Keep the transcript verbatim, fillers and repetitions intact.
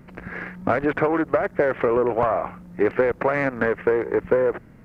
I just hold it back there for a little while. If they're playing, if they if they're